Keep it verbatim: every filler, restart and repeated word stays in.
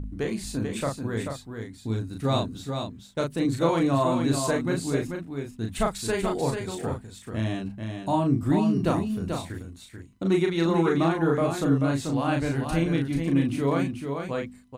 bass and Chuck Riggs with the drums. drums. Got things going on this segment with the Chuck Sagal Orchestra and On Green Dolphin Street. Let me give you a little reminder about some nice live entertainment you can enjoy, like